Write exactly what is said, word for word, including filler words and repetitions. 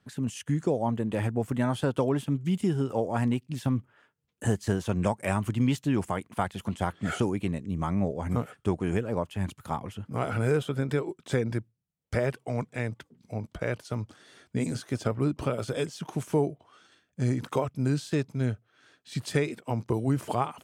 som en skygge over om den der Halvor, fordi han også havde dårlig samvittighed over, at han ikke ligesom havde taget sig nok af ham, for de mistede jo faktisk kontakten og så ikke hinanden i mange år. Han Nej. dukkede jo heller ikke op til hans begravelse. Nej, han havde så den der tante pat on, and, on pat, som den engelske tabloidpresse altid kunne få et godt nedsættende citat om Bowie fra,